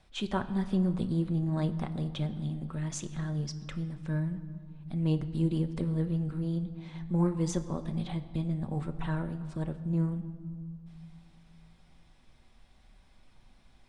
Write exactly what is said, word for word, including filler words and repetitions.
She thought nothing of the evening light that lay gently in the grassy alleys between the fern, and made the beauty of their living green more visible than it had been in the overpowering flood of noon.